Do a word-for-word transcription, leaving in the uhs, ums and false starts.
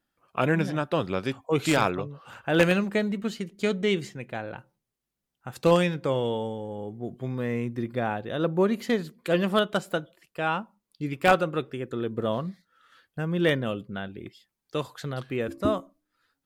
Αν είναι ναι. δυνατόν, δηλαδή. Όχι τι άλλο. άλλο. Αλλά εμένα μου κάνει εντύπωση γιατί και ο Ντέιβις είναι καλά. Αυτό είναι το που, που με ιντριγκάρει. Αλλά μπορεί, ξέρεις, καμιά φορά τα στατιστικά, ειδικά όταν πρόκειται για το LeBron, να μην λένε όλη την αλήθεια. Το έχω ξαναπεί αυτό.